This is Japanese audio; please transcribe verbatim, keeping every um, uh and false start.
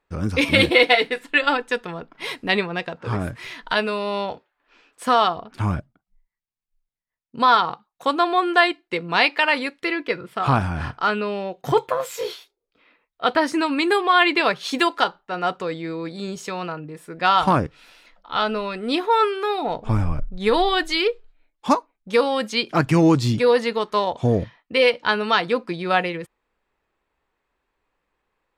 だね、さっきね。いやいや、それはちょっと待って、何もなかったです。はい、あのー、さあ、はい、まあこの問題って前から言ってるけどさ、はいはい、あのー、今年私の身の回りではひどかったなという印象なんですが、はい、あの日本の行事、はいはい、行事あ行事行事ごとで、あのまあよく言われる